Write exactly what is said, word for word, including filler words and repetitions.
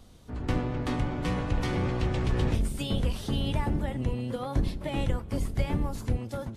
Sigue girando el mundo, pero que estemos juntos.